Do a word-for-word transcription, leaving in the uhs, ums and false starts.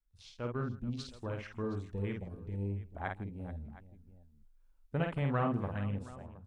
The stubborn beast flesh grows day by day back again. Then I came round to the hyena's farm.